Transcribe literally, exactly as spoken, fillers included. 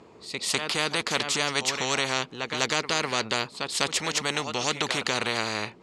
ਸਿੱਖਿਆ ਦੇ ਖਰਚਿਆਂ ਵਿੱਚ ਹੋ ਰਿਹਾ ਲਗਾਤਾਰ ਵਾਧਾ ਸੱਚਮੁੱਚ ਮੈਨੂੰ ਬਹੁਤ ਦੁਖੀ ਕਰ ਰਿਹਾ ਹੈ।